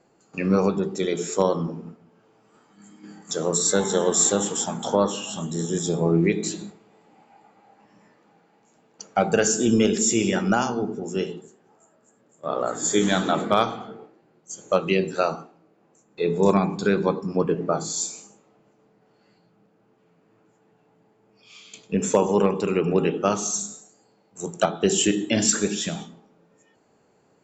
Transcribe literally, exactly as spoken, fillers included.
Numéro de téléphone zéro sept zéro sept soixante-trois soixante-dix-huit zéro huit. Adresse email s'il y en a, vous pouvez. Voilà, s'il n'y en a pas, c'est pas bien grave. Et vous rentrez votre mot de passe. Une fois vous rentrez le mot de passe, vous tapez sur inscription.